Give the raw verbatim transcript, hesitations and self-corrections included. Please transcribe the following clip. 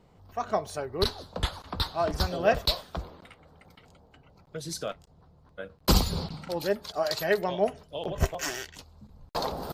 Fuck, I'm so good. Oh, he's on the left. Where's this guy? All dead. Oh, okay, one oh, more. Oh, what the fuck?